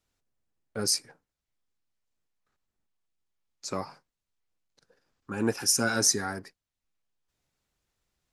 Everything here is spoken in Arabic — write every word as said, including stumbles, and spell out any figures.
آسيا. صح. مع ان تحسها آسيا عادي.